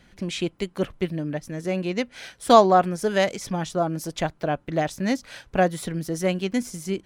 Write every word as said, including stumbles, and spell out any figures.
yetmiş yeddi qırx bir nömrəsinə zəng edib suallarınızı və ismarışlarınızı çatdıra bilərsiniz. Prodüserimizə zəng edin, sizi